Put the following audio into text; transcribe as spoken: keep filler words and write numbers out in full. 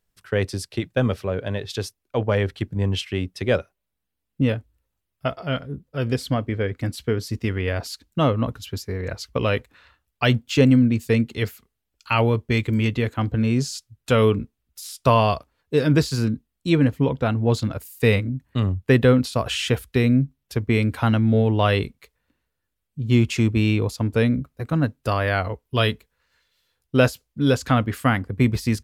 creators, keep them afloat, and it's just a way of keeping the industry together. Yeah. Uh, uh, this might be very conspiracy theory-esque. No, not conspiracy theory-esque, but like, I genuinely think if our big media companies don't start, and this is, even if lockdown wasn't a thing, mm. they don't start shifting to being kind of more like YouTube-y or something, they're going to die out. Like, let's let's kind of be frank, the B B C's